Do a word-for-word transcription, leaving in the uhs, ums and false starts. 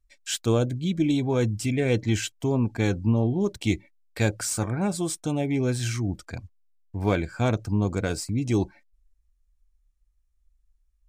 что от гибели его отделяет лишь тонкое дно лодки, как сразу становилось жутко. Вальхард много раз видел,